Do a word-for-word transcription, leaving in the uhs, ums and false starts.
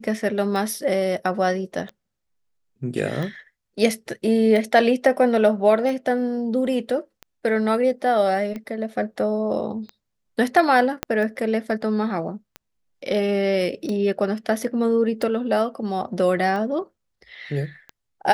que hacerlo más eh, aguadita. Ya. Y, est- y está lista cuando los bordes están duritos, pero no agrietados. Ahí es que le faltó. No está mala, pero es que le faltó más agua. Eh, y cuando está así como durito los lados, como dorado, Ya.